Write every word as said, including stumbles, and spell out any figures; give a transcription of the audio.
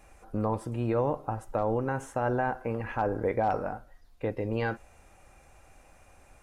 Nos guió hasta una sala enjalbegada que tenía